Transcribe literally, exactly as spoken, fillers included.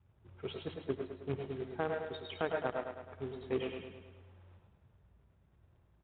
persisted in his attempt to strike out the conversation.